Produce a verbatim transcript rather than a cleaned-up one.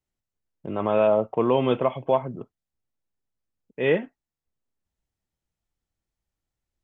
انما كلهم يطرحوا في واحد. ايه.